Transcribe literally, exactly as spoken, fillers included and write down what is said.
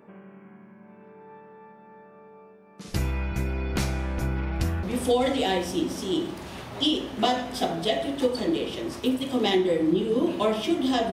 Before the I C C, but subject to two conditions. If the commander knew or should have